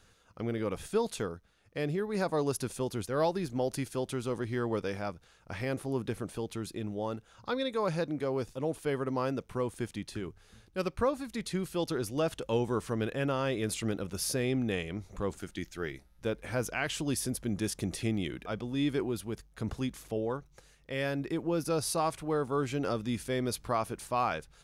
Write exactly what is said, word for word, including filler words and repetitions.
I'm going to go to Filter, and here we have our list of filters. There are all these multi-filters over here where they have a handful of different filters in one. I'm going to go ahead and go with an old favorite of mine, the Pro fifty-two. Now the Pro fifty-two filter is left over from an N I instrument of the same name, Pro fifty-three, that has actually since been discontinued. I believe it was with Complete four, and it was a software version of the famous Prophet five.